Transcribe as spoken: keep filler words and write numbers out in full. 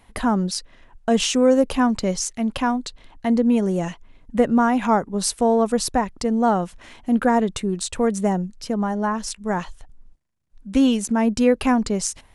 comes, assure the Countess and Count and Amelia that my heart was full of respect and love and gratitude towards them till my last breath. These, my dear Countess,